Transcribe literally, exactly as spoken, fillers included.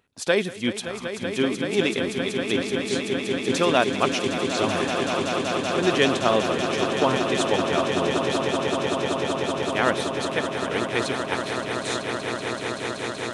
The state of Utah can do nearly anything until that much difficult summer when the Gentile village quietly swamped out the garrison is kept in case of accidents.